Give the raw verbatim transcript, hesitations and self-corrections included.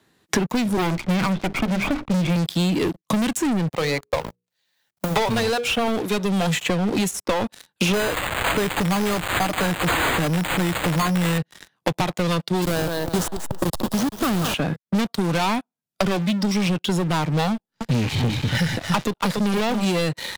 tylko i wyłącznie, a przede wszystkim dzięki komercyjnym projektom. Bo najlepszą wiadomością jest to, że projektowanie oparte na ekosystemy, projektowanie oparte na naturę jest po prostu dużo tańsze. Natura robi dużo rzeczy za darmo, a to technologie